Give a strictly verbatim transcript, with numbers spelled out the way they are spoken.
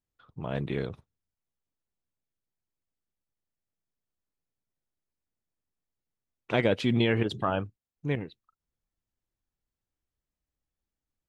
mind you. I got you near his prime. Near his.